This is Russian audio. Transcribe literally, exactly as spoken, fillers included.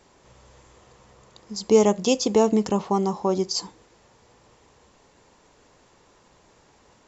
сбер а где тебя в микрофон находится